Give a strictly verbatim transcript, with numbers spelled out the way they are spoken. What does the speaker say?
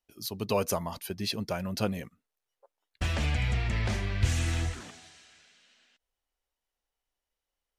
so bedeutsam macht für dich und dein Unternehmen.